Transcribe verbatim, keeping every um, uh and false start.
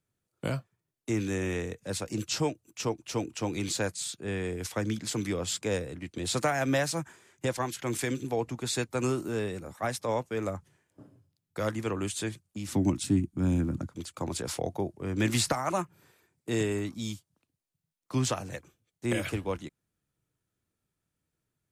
Ja. En, øh, altså en tung, tung, tung, tung indsats øh, fra Emil, som vi også skal lytte med. Så der er masser her frem til klokken femten, hvor du kan sætte dig ned, øh, eller rejse dig op, eller gøre lige, hvad du har lyst til, i forhold til, hvad, hvad der kommer til at foregå. Øh, men vi starter øh, i Guds eget land. Det ja. Kan du godt lide.